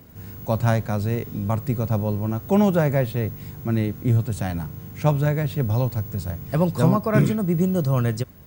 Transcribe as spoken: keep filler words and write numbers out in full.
কথায় কাজে বাড়তি কথা বলবো না, কোনো জায়গায় সে মানে ই হতে চায় না, সব জায়গায় সে ভালো থাকতে চায় এবং ক্ষমা করার জন্য বিভিন্ন ধরনের